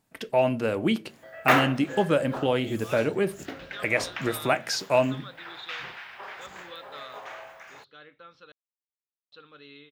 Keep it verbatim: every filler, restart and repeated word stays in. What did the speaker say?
on the week, and then the other employee who they paired up with, I guess, reflects on